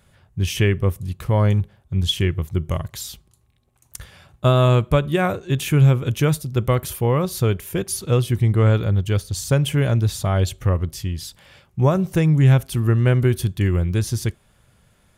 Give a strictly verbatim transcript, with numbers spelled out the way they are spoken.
the shape of the coin and the shape of the box. Uh, but yeah, it should have adjusted the box for us so it fits, else you can go ahead and adjust the center and the size properties. One thing we have to remember to do, and this is a